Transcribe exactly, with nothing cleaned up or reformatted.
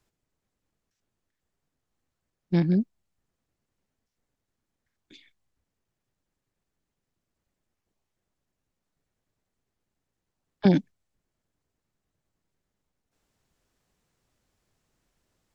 嗯哼。嗯。